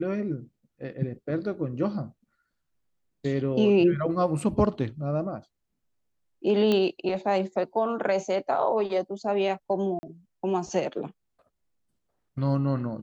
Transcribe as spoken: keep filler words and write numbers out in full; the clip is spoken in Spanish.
es el, el experto con Johan, pero Y, era un, un soporte, nada más. y, li- y, o sea, ¿y fue con receta o ya tú sabías cómo, cómo hacerla? No, no, no.